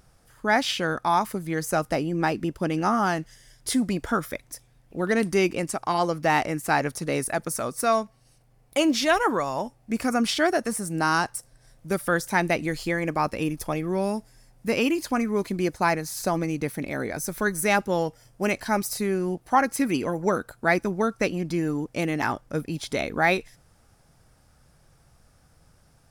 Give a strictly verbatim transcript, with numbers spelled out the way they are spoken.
pressure off of yourself that you might be putting on to be perfect. We're going to dig into all of that inside of today's episode. So in general, because I'm sure that this is not the first time that you're hearing about the eighty twenty rule, the eighty twenty rule can be applied in so many different areas. So for example, when it comes to productivity or work, right? The work that you do in and out of each day, right?